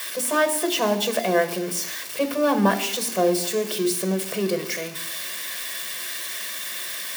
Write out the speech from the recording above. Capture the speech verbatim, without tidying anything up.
Besides the charge of arrogance, people are much disposed to accuse them of pedantry.